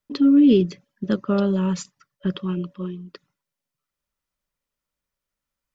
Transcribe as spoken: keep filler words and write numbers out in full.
to read?” the girl asked at one point.